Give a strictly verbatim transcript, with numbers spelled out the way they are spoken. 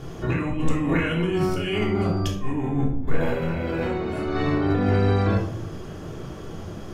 We'll do anything to win.